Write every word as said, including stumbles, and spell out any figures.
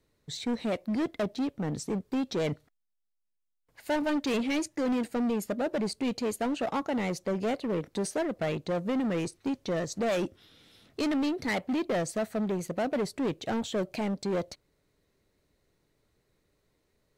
who had good achievements in teaching. Phan Văn Trị High School in Phong Điền, suburb of District has also organized a gathering to celebrate the Vietnamese Teachers' Day. In the meantime, leaders of Phong Điền, suburb of District also came to attend.